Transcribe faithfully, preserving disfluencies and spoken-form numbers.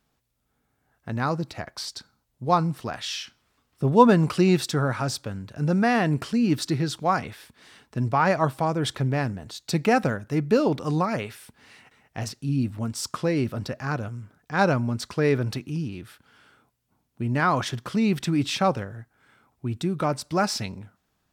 And now the text. One flesh. The woman cleaves to her husband, and the man cleaves to his wife. Then by our Father's commandment, together they build a life. As Eve once clave unto Adam, Adam once clave unto Eve. We now should cleave to each other. We do God's blessing